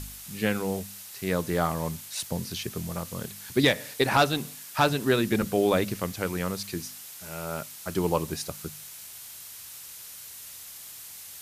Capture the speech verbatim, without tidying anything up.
general T L D R on sponsorship and what I've learned. But yeah, it hasn't hasn't really been a ball ache, if I'm totally honest, because uh, I do a lot of this stuff with